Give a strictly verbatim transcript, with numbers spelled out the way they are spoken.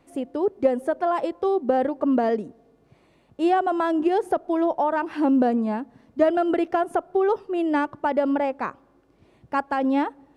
situ dan setelah itu baru kembali. Ia memanggil sepuluh orang hambanya dan memberikan sepuluh mina kepada mereka. Katanya,